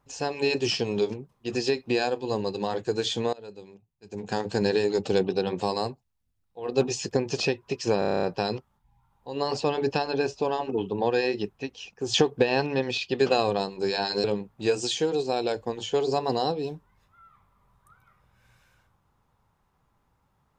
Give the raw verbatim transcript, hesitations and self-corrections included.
Gitsem diye düşündüm. Gidecek bir yer bulamadım. Arkadaşımı aradım. Dedim kanka nereye götürebilirim falan. Orada bir sıkıntı çektik zaten. Ondan sonra bir tane restoran buldum. Oraya gittik. Kız çok beğenmemiş gibi davrandı yani. Yazışıyoruz hala konuşuyoruz ama ne yapayım?